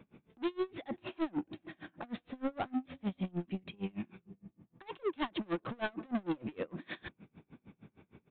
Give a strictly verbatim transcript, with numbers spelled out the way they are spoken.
These attempts are so unfitting, Beauty. I can catch more clout than any of you.